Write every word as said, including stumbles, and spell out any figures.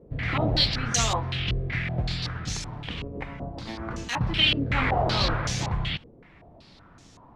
Conflict resolved. Activating combat mode.